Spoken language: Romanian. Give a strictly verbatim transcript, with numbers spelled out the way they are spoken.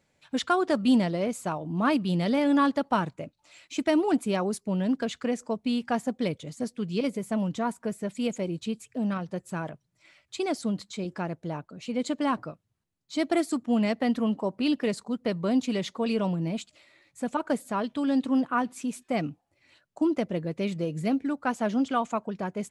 Își caută binele sau mai binele în altă parte. Și pe mulți îi auzi spunând că își cresc copiii ca să plece, să studieze, să muncească, să fie fericiți în altă țară. Cine sunt cei care pleacă și de ce pleacă? Ce presupune pentru un copil crescut pe băncile școlii românești să facă saltul într-un alt sistem? Cum te pregătești, de exemplu, ca să ajungi la o facultate